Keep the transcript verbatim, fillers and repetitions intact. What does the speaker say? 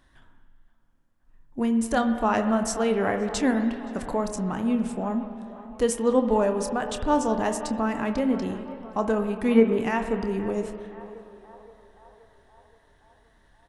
When some five months later I returned, of course in my uniform, this little boy was much puzzled as to my identity, although he greeted me affably with,